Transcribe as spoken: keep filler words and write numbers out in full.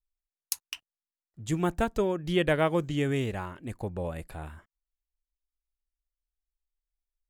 Jumatatu ndiendaga gũthiĩ wĩra nĩ kũmboeka.